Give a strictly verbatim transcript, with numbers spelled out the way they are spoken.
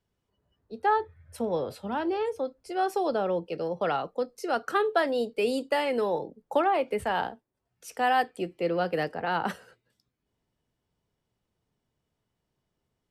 いたそう、そらね、そっちはそうだろうけど、ほら、こっちはカンパニーって言いたいのをこらえてさ、力って言ってるわけだから。